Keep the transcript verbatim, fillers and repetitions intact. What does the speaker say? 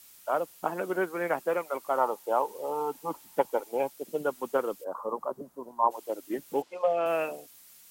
تعرف احنا بالنسبه لنا احترمنا القرار بتاعه، دروس سكرناه، اتصلنا بمدرب اخر وقاعدين نشوفوا مع مدربين، وكما